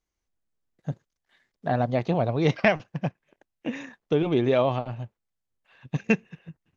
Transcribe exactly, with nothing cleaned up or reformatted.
À, làm nhạc chứ không phải làm game. Tôi có bị liệu hả?